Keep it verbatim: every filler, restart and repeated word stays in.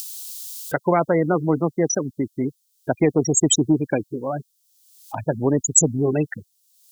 Taková ta jedna z možností, jak se ucvičit, tak je to, že si všichni říkají, ty vole, a tak on je přece dealmaker.